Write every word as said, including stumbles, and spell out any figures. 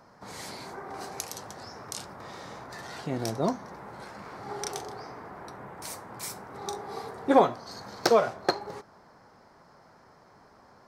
খেয়ে নে তো। Λοιπόν, τώρα